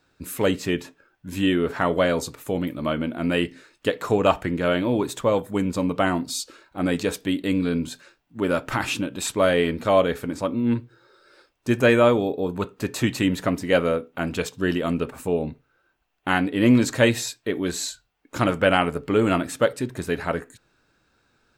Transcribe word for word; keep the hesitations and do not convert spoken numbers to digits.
inflated view of how Wales are performing at the moment, and they get caught up in going, oh, it's twelve wins on the bounce, and they just beat England with a passionate display in Cardiff, and it's like, mm, did they though, or, or did two teams come together and just really underperform? And in England's case, it was kind of a bit out of the blue and unexpected because they'd had a